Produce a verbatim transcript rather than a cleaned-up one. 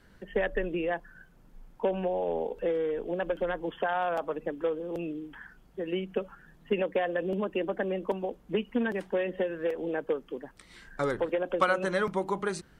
sea atendida como eh, una persona acusada, por ejemplo, de un delito, sino que al mismo tiempo también como víctima que puede ser de una tortura. A ver, para tener un poco preciso.